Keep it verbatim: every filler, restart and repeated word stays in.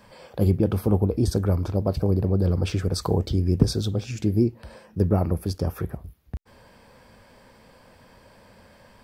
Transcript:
lakini pia tufollow kule Instagram tunapatikana kwa jina moja la Mashisho underscore T V. This is Mashisho T V, the brand of East Africa.